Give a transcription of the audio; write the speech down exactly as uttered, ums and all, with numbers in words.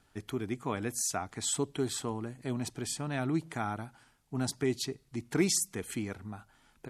Letture di Coelet sa che sotto il sole è un'espressione a lui cara, una specie di triste firma,